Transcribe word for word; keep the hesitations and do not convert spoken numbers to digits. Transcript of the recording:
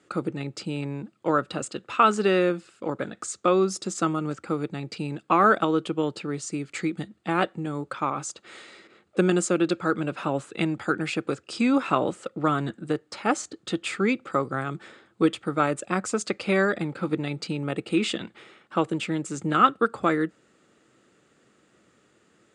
COVID nineteen or have tested positive or been exposed to someone with COVID nineteen are eligible to receive treatment at no cost. The Minnesota Department of Health, in partnership with Q Health, run the Test to Treat program, which provides access to care and COVID nineteen medication. Health insurance is not required